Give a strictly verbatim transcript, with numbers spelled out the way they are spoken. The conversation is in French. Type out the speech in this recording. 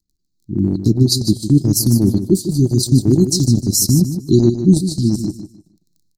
Le tableau ci-dessus rassemble les configurations relativement récentes et les plus utilisées.